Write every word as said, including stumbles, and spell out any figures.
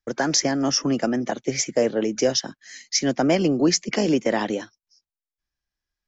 importància no és únicament artística i religiosa, sinó també lingüística i literària.